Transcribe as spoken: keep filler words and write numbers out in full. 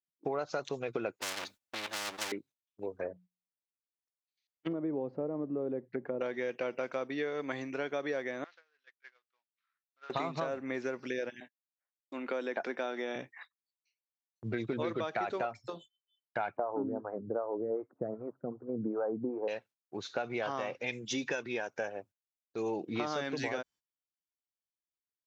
थोड़ा-सा तो मेरे को लगता है कि हाँ भाई, वो है। हुँ, अभी बहुत सारा मतलब इलेक्ट्रिक कार आ गया है, टाटा का भी है, महिंद्रा का भी आ गया है ना शायद इलेक्ट्रिक अब तो। मतलब हाँ, तीन चार हाँ। मेजर प्लेयर हैं, उनका इलेक्ट्रिक आ गया है। बिल्कुल, और बिल्कुल। बाकी तो टाटा तो टाटा हो गया, हुँ। महिंद्रा हो गया, एक चाइनीज़ कंपनी बीवाईडी है, उसका भी आता है, हाँ। एमजी का भी आता है। तो ये हाँ, हाँ, सब तो एमजी का बहुत